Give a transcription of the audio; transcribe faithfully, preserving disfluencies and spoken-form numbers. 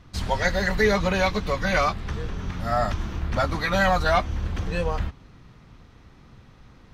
Pokoknya kayak ngerti ya, gede ya, aku doke ya. Nah, bantu kene ya Mas ya. Iya, Pak.